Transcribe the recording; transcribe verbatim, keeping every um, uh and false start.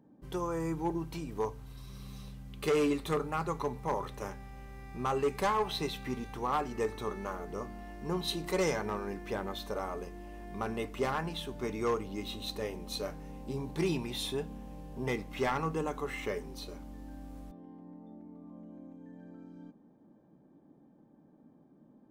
evolutivo che il tornado comporta, ma le cause spirituali del tornado non si creano nel piano astrale, ma nei piani superiori di esistenza, in primis nel piano della coscienza.